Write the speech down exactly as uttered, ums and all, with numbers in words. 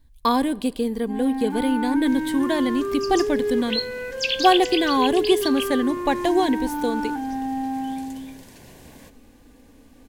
ఆరోగ్య కేంద్రంలో ఎవరైనా నన్ను చూడాలని తిప్పలు పడుతున్నాను. వాళ్ళకి నా ఆరోగ్య సమస్యలను పట్టవు అనిపిస్తోంది.